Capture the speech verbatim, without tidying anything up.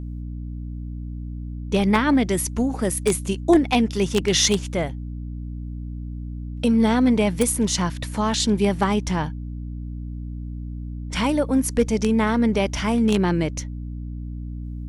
Der Name des Buches ist die unendliche Geschichte. Im Namen der Wissenschaft forschen wir weiter. Teile uns bitte die Namen der Teilnehmer mit.